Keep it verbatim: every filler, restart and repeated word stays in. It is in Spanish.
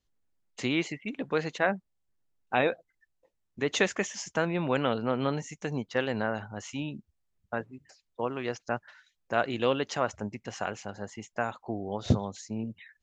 Sí, sí, sí, le puedes echar. A ver, de hecho, es que estos están bien buenos, no, no necesitas ni echarle nada, así, así solo ya está. Está- y luego le echa bastantita salsa, o sea, sí está jugoso, sí.